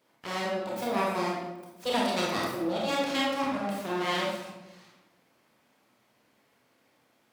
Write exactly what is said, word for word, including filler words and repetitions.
Um, beziehungsweise viele Elemente aus dem Medienkonto und vielleicht